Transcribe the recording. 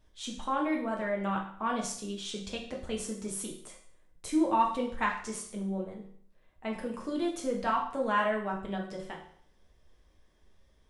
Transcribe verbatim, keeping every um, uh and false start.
She pondered whether or not honesty should take the place of deceit, too often practiced in women, and concluded to adopt the latter weapon of defense.